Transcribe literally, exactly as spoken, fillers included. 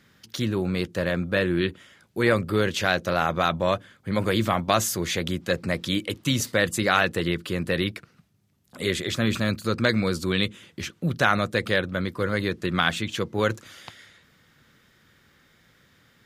kilométeren belül olyan görcs állt a lábába, hogy maga Iván Basso segített neki, egy tíz percig állt egyébként Erik, és, és nem is nagyon tudott megmozdulni, és utána tekert be, mikor megjött egy másik csoport.